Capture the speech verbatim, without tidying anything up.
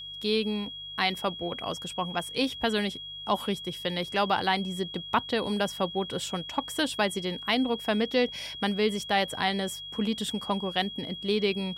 gegen ein Verbot ausgesprochen, was ich persönlich auch richtig finde. Ich glaube, allein diese Debatte um das Verbot ist schon toxisch, weil sie den Eindruck vermittelt, man will sich da jetzt eines politischen Konkurrenten entledigen,